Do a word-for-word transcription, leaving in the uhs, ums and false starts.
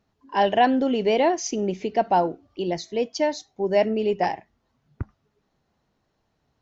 El ram d'olivera significa pau i les fletxes poder militar.